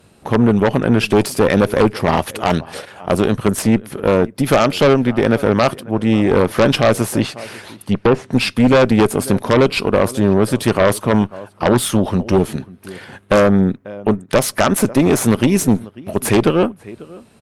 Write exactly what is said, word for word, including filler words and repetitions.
kommenden Wochenende steht der N F L-Draft an. Also im Prinzip äh, die Veranstaltung, die die N F L macht, wo die äh, Franchises sich die besten Spieler, die jetzt aus dem College oder aus der University rauskommen, aussuchen dürfen. Ähm, und das ganze Ding ist ein Riesenprozedere.